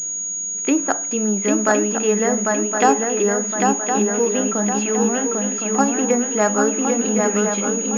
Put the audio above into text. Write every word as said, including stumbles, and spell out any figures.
This optimism by retailers dovetails with improving consumer confidence levels in the region.